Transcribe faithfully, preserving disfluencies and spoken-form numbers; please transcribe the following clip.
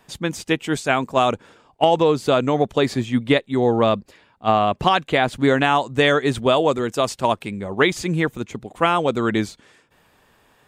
Stitcher, SoundCloud, all those uh, normal places you get your uh, uh, podcasts. We are now there as well, whether it's us talking uh, racing here for the Triple Crown, whether it is